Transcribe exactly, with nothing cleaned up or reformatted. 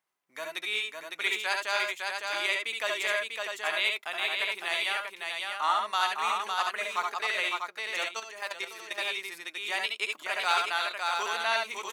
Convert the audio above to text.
गंदगी, भ्रष्टाचार, VIP culture, अनेक अनेक कठिनाइयां आम मानवी ਨੂੰ ਆਪਣੇ ਹੱਕ ਦੇ ਲਈ ਜਦੋਜਹਿਦ ਦੀ ਜ਼ਿੰਦਗੀ ਯਾਨੀ ਇੱਕ ਪ੍ਰਕਾਰ ਨਾਲ ਖੁਦ ਨਾਲ ਹੀ